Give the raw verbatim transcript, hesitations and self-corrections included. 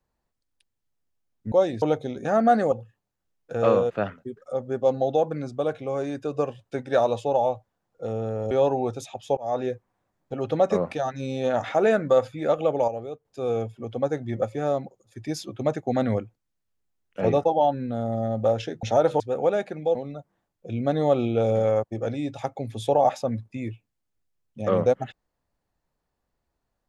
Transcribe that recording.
كويس أقول لك ال يعني manual آه، آآ فاهمك. بيبقى بيبقى الموضوع بالنسبة لك اللي هو إيه، تقدر تجري على سرعة آآ غيار وتسحب سرعة عالية. الأوتوماتيك آه. يعني حاليًا بقى في أغلب العربيات في الأوتوماتيك بيبقى فيها م فتيس أوتوماتيك وmanual. فده أيوه. طبعًا بقى شيء مش عارف ولكن برضه قُلنا الmanual إمم. بيبقى ليه تحكُّم في السرعة أحسن بكتير. يعني آه. دايمًا